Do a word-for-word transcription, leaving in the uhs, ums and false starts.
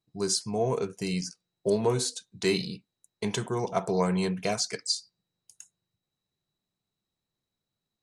lists more of these almost-D integral Apollonian gaskets.